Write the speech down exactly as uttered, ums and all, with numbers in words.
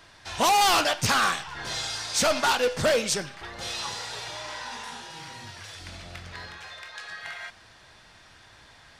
All the time. Somebody praise him.